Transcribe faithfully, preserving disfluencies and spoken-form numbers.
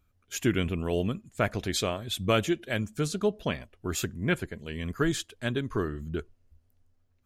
Student enrollment, faculty size, budget, and physical plant were significantly increased and improved.